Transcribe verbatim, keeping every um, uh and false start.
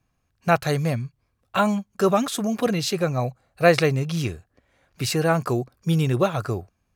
नाथाय मेम, आं गोबां सुबुंफोरनि सिगाङाव रायज्लायनो गियो। बिसोरो आंखौ मिनिनोबो हागौ।